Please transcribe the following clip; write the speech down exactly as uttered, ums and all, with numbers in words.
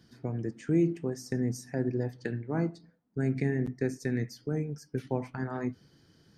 from the tree, twisting its head left and right, blinking and testing its wings before finally